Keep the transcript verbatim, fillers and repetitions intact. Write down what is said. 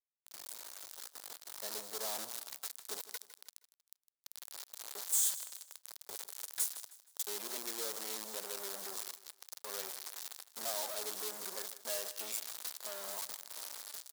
Telegram, so you can give your name whatever you want to. Alright, now I will go into the directory. Uh,